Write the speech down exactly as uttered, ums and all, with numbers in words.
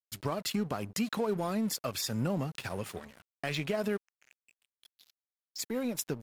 is brought to you by Decoy Wines of Sonoma, California. As you gather, experience the